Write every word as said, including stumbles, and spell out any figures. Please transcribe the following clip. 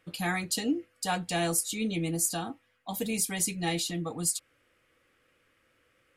Carrington, Doug Dale's junior minister, offered his resignation but was